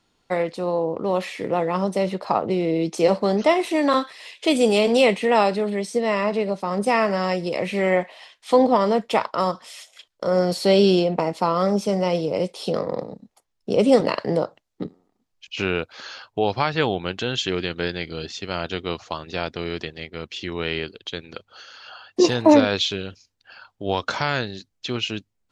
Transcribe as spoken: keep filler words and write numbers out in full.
儿就落实了，然后再去考虑结婚。但是呢，这几年你也知道，就是西班牙这个房价呢也是疯狂的涨，嗯，所以买房现在也挺也挺难的。是，我发现我们真是有点被那个西班牙这个房价都有点那个 P U A 了，真的。现在是，我看就是